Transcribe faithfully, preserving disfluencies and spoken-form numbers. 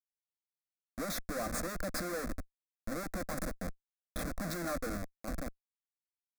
もしくは生活用品、ノートパソコン、食事などを